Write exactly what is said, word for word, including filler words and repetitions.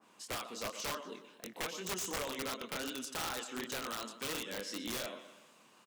Stock was up sharply, and questions are swirling about the president's ties to Regeneron's billionaire C E O.